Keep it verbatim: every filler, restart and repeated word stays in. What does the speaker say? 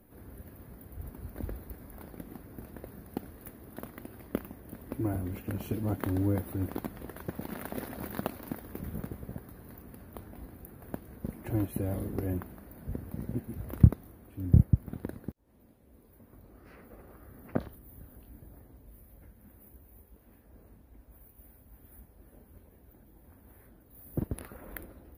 Man, I'm just going to sit back and wait for him. Try and stay out of the rain.